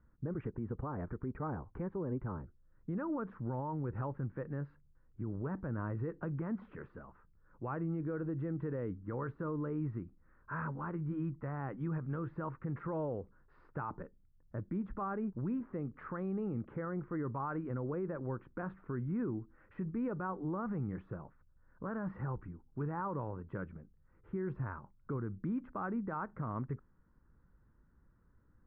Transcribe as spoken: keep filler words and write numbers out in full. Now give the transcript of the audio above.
Membership fees apply after free trial. Cancel anytime. You know what's wrong with health and fitness? You weaponize it against yourself. Why didn't you go to the gym today? You're so lazy. Ah, why did you eat that? You have no self-control. Stop it. At Beachbody, we think training and caring for your body in a way that works best for you should be about loving yourself. Let us help you without all the judgment. Here's how. Go to beachbody dot com to